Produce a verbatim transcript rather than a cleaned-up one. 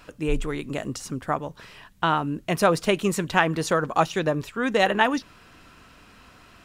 the age where you can get into some trouble. Um, and so I was taking some time to sort of usher them through that. And I was